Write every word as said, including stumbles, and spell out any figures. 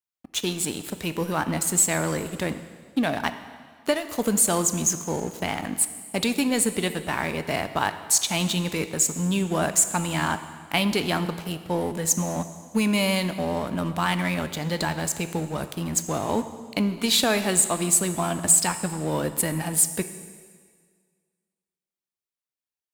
cheesy for people who aren't necessarily, who don't, you know, I, they don't call themselves musical fans. I do think there's a bit of a barrier there, but it's changing a bit. There's some new works coming out aimed at younger people. There's more women or non-binary or gender diverse people working as well. And this show has obviously won a stack of awards and has be-